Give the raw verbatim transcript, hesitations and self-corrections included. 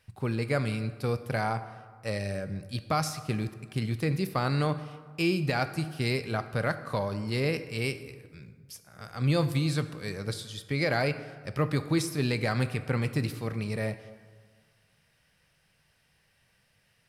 collegamento tra eh, i passi che, lui, che gli utenti fanno e i dati che l'app raccoglie, e a mio avviso, adesso ci spiegherai, è proprio questo il legame che permette di fornire